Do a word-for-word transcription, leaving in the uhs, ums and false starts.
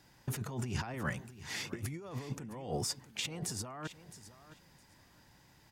difficulty hiring. If you have open roles, chances are